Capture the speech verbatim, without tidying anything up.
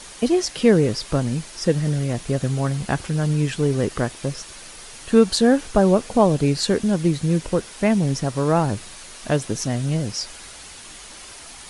"It is curious, Bunny," said Henriette the other morning, after an unusually late breakfast, "to observe by what qualities certain of these Newport families have arrived, as the saying is."